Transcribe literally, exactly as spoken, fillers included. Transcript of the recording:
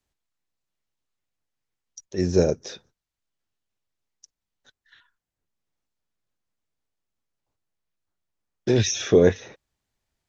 Exato. Isso foi.